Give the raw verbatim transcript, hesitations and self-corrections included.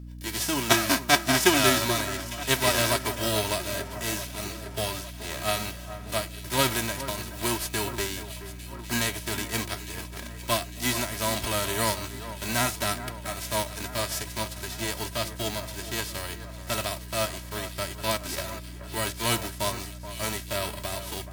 You can still lose, you can still lose money if like there's like a war like there is and was. Um, like the global index funds will still be negatively impacted. But using that example earlier on, the Nasdaq at the start in the first six months of this year, or the first four months of this year, sorry, fell about thirty-three, thirty-five percent, whereas global funds only fell about sort of